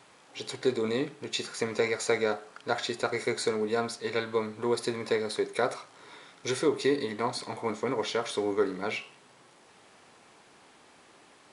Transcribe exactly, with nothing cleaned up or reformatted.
J'ai toutes les données, le titre c'est Metal Gear Saga, l'artiste Harry Gregson Williams et l'album l'O S T de Metal Gear Solid quatre. Je fais OK et il lance encore une fois une recherche sur Google Images.